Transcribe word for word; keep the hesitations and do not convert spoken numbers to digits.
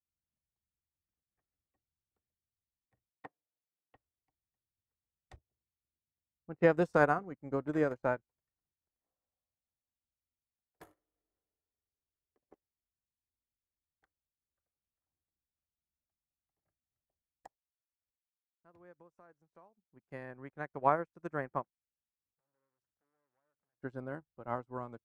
Once you have this side on, we can go do the other side. Now that we have both sides installed, we can reconnect the wires to the drain pump. There's in there, but ours were on the